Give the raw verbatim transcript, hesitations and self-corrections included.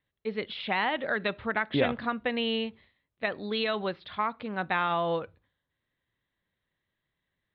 is it Shed or the production yeah. company that Leo was talking about?